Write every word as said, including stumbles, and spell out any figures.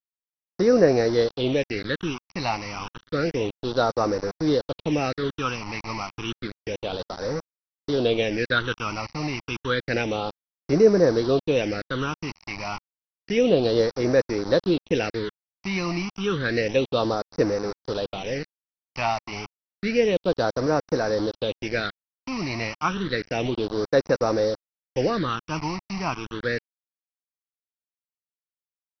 ရုတ်နိုင်ငံရဲ့အိမ်မက်တွေလက်တွေ့ဖြစ်လာနိုင်အောင်စွမ်းကုန်စူးစမ်းသွားမယ်လို့သူရဲ့ပထမဆုံးပြောတဲ့မိန့်ခွန်းမှာကြေညာပြောကြားလိုက်ပါတယ်တရုတ်နိုင်ငံမြို့သားလွှတ်တော်နောက်ဆုံးနေ့ပိတ်ပွဲခန်းမှာဒီနေ့မနေ့မိန့်ခွန်းပြောရမှာသမ္မတဖြစ်စီကတရုတ်နိုင်ငံရဲ့အိမ်မက်တွေလက်တွေ့ဖြစ်လာဖို့တရုတ်နည်းတရုတ်ဟန်နဲ့လှုပ်သွားမှဖြစ်မယ်လို့ဆိုလိုက်ပါတယ်ဒါအပြင်ပြီးခဲ့တဲ့ဘက်ကသမ္မတဖြစ်လာတဲ့မစ္စတာစီကသူ့အနေနဲ့အာဂတိလိုက်စားမှုတွေကိုတိုက်ဖြတ်သွားမယ်ဘဝမှာတန်ဖိုးကြီးတာတွေကိုပဲ